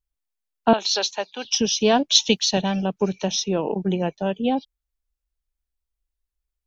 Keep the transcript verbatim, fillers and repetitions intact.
Els estatuts socials fixaran l'aportació obligatòria.